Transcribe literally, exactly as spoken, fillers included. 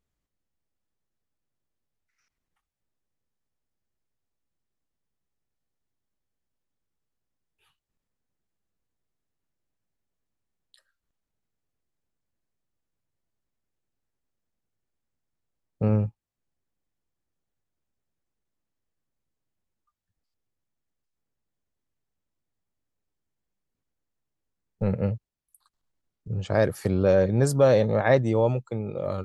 مم. مم. مش عارف ال- النسبة يعني عادي، هو ممكن